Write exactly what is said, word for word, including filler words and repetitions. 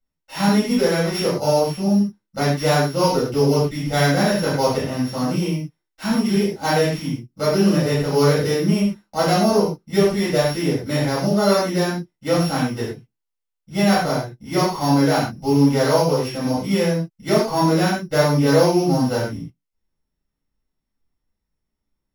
همگی به روش آسون و جذاب دو قطبی کردن صفات انسانی همینجوری الکی و بدون اعتبار علمی آدما رو یا توی دسته مهربون قرار میدن یا سنگدل. یه نفر یا کاملا برونگرا و اجتماعیه یا کاملا درونگرا و منزوی.